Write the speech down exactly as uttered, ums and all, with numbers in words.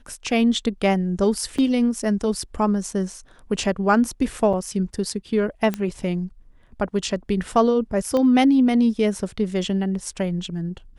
exchanged again those feelings and those promises which had once before seemed to secure everything, but which had been followed by so many, many years of division and estrangement.